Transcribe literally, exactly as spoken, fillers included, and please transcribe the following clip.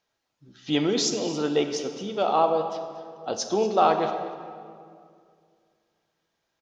Wir müssen unsere legislative Arbeit als Grundlage